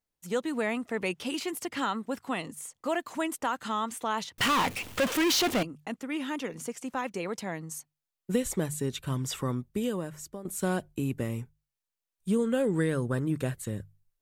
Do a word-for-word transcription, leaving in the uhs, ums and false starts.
you'll be wearing for vacations to come with Quince. Go to quince.com slash pack for free shipping and three sixty-five day returns. This message comes from B O F sponsor eBay. You'll know real when you get it.